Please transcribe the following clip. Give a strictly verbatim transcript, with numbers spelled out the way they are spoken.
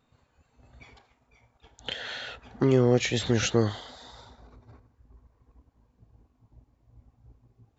Не очень смешно.